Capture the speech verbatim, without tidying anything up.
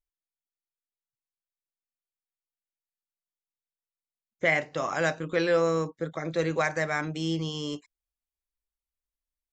Certo, allora per quello, per quanto riguarda i bambini